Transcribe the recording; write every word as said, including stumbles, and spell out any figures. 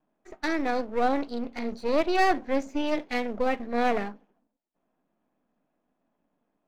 are now grown in Algeria, Brazil, and Guatemala.